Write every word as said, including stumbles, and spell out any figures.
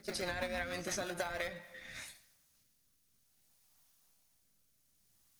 cucinare veramente salutare.